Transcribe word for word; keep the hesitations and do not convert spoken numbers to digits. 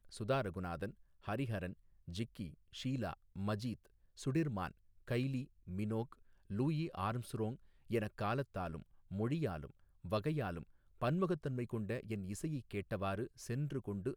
Sudha Raghunathan, Hariharan, Jikki, Sheila, Majeed, Sudirman, கைலி, Minogue, Louis Armstrong எனக் காலத்தாலும் மொழியாலும் வகையாலும் பன்முகத்தன்மை கொண்ட என் இசையைக் கேட்டவாறு சென்று கொண்டு